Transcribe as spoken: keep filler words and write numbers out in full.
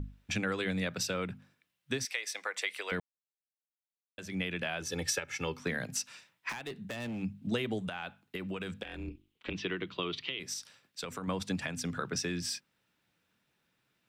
mentioned earlier in the episode, this case in particular designated as an exceptional clearance. Had it been labeled that, it would have been considered a closed case. So for most intents and purposes,